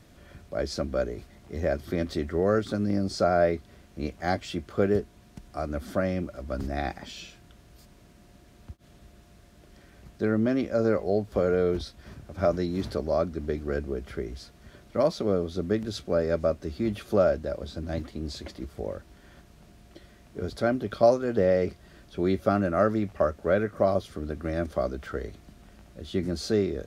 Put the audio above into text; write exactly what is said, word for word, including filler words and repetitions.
by somebody. It had fancy drawers on the inside, and he actually put it on the frame of a Nash. There are many other old photos of how they used to log the big redwood trees. There also was a big display about the huge flood that was in nineteen sixty-four. It was time to call it a day, so we found an R V park right across from the grandfather tree. As you can see,